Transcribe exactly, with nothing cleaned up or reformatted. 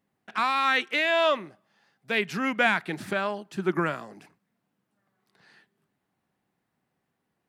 I am. They drew back and fell to the ground.